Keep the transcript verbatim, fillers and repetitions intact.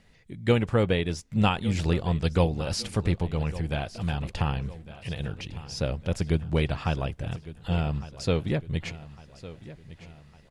going to probate is not usually on the goal list for people going through that amount of time and energy. So that's a good way to highlight that. Um, so, yeah, make sure.